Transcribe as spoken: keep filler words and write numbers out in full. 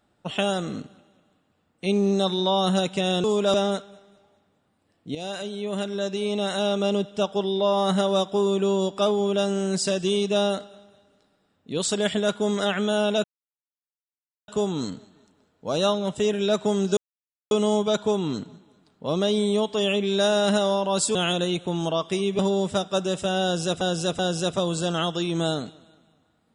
الرحمن إن الله كان رسولا يا أيها الذين آمنوا اتقوا الله وقولوا قولا سديدا يصلح لكم أعمالكم ويغفر لكم ذنوبكم ومن يطع الله ورسوله عليكم رقيبه فقد فاز فاز فاز فوزا عظيما.